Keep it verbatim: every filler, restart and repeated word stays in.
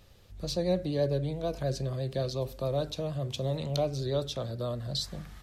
پس اگر بی‌ادبی اینقدر هزینه‌های گزاف دارد چرا همچنان اینقدر زیاد شاهد آن هستیم؟